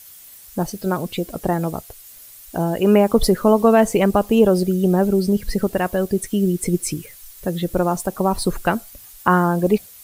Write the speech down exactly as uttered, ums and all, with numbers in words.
Dá se to naučit a trénovat. I my jako psychologové si empatii rozvíjíme v různých psychoterapeutických výcvicích. Takže pro vás taková vsuvka. A když